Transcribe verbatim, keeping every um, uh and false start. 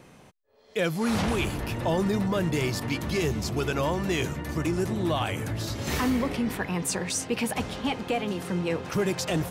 Every week, All New Mondays begins with an all-new Pretty Little Liars. I'm looking for answers because I can't get any from you. Critics and